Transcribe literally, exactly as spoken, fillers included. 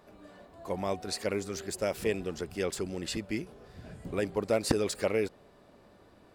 com altres carrers doncs, que està fent doncs, aquí al seu municipi, la importància dels carrers